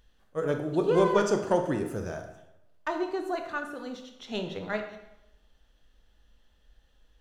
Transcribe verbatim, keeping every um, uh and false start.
Or like, what, yeah. what's appropriate for that? I think it's like constantly changing, right?